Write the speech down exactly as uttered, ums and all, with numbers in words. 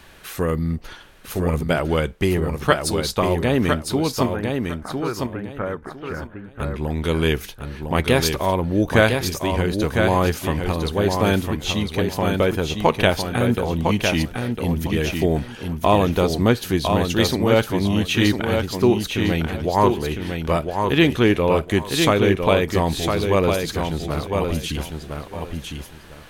from, for from, want of a better word, beer and pretzel style gaming towards something gaming towards something and longer lived. My guest Arlen Walker is the host of Live from Pellen's Wasteland, which you can find both as a podcast and on YouTube in video form. Arlen does most of his most recent work on YouTube, and his thoughts can range wildly, but they do include a lot of good solo play examples as well as discussions about R P Gs.